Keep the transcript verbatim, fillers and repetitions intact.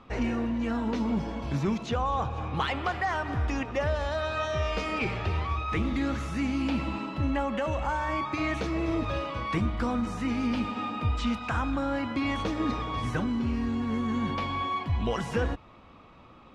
Yêu nhau dù cho mãi mất em từ đây, tình được gì nào đâu ai biết, tình còn gì chỉ ta mới biết, giống như một giấc